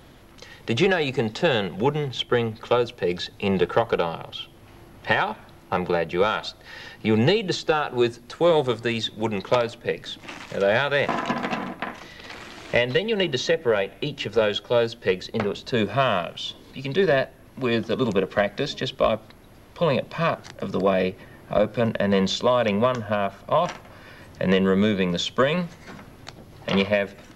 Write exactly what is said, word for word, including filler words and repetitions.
Did you know you can turn wooden spring clothes pegs into crocodiles? How? I'm glad you asked. You'll need to start with twelve of these wooden clothes pegs. There they are there. And then you'll need to separate each of those clothes pegs into its two halves. You can do that with a little bit of practice just by pulling it part of the way open and then sliding one half off and then removing the spring, and you have